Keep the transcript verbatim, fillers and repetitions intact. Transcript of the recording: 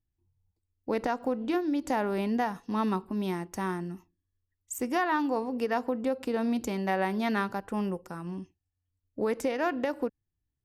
Weta ku ddyo mita lwenda mu amakumi ataano. Sigala ng'ovugira ku ddyo kilomita endala nnya n'akatundu kamu. Weta era odde ku